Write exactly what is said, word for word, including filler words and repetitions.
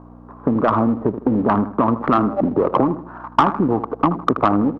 Im Geheimtipp in ganz Deutschland, der Grund, Altenburgs aufgefallen ist,